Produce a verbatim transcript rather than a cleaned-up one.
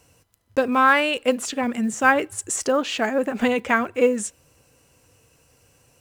But my Instagram insights still show that my account is